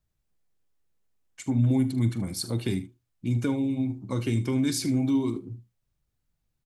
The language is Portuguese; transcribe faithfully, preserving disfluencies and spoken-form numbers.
Tipo, muito, muito mais. Ok. Então, ok. Então, nesse mundo.